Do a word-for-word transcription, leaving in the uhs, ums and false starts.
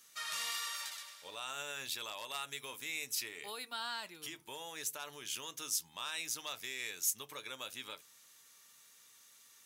Olá, Ângela. Olá, amigo ouvinte. Oi, Mário. Que bom estarmos juntos mais uma vez no programa Viva